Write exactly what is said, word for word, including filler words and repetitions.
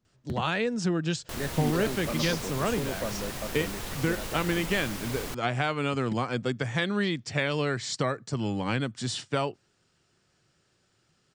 Lions, who are just horrific against the running backs. It, I mean, again, the, I have another line. Like the Henry Taylor start to the lineup just felt